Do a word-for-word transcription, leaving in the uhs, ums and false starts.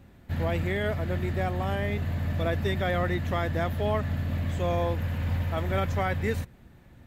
right here underneath that line, but I think I already tried that far, so I'm gonna try this.